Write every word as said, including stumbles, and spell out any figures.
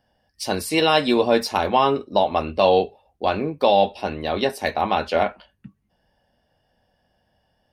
陳師奶要去柴灣樂民道搵個朋友一齊打麻雀